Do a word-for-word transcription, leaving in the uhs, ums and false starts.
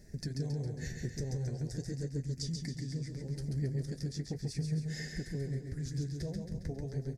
Dedans, étant retraité de la politique, disons, je me retrouvais retraité de chez professionnels, je trouvais plus de temps pour pouvoir